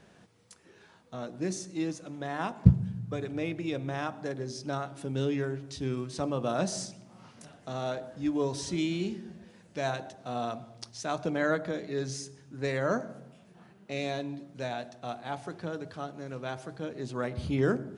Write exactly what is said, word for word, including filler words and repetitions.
Uh, this is a map, but it may be a map that is not familiar to some of us. Uh, you will see that uh, South America is there, and that uh, Africa, the continent of Africa, is right here.